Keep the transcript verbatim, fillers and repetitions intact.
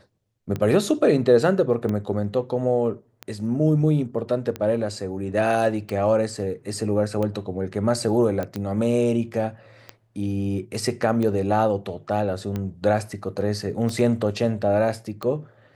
Me pareció súper interesante porque me comentó cómo es muy, muy importante para él la seguridad y que ahora ese, ese lugar se ha vuelto como el que más seguro de Latinoamérica y ese cambio de lado total, hace un drástico trece un ciento ochenta drástico.